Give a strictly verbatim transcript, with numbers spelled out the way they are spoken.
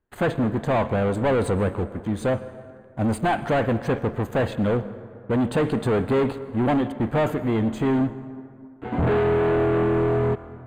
professional guitar player as well as a record producer, and the Snapdragon Tripper Professional, when you take it to a gig, you want it to be perfectly in tune.